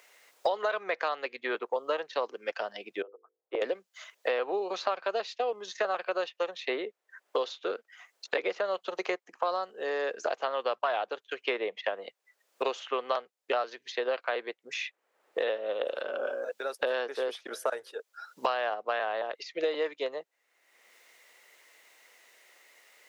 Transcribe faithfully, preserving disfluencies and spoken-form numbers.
Onların mekanına gidiyorduk. Onların çaldığı mekana gidiyorduk diyelim. E, bu Rus arkadaş da o müzisyen arkadaşların şeyi, dostu. İşte geçen oturduk ettik falan. E, zaten o da bayağıdır Türkiye'deymiş. Yani Rusluğundan birazcık bir şeyler kaybetmiş. E, Biraz evet, evet. gibi sanki. Bayağı bayağı ya. İsmi de Yevgeni.